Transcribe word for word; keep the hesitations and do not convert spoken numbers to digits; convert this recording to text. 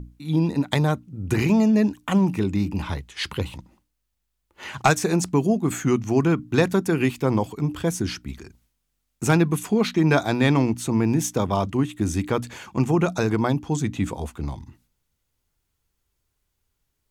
ihn in einer dringenden Angelegenheit sprechen. Als er ins Büro geführt wurde, blätterte Richter noch im Pressespiegel. Seine bevorstehende Ernennung zum Minister war durchgesickert und wurde allgemein positiv aufgenommen.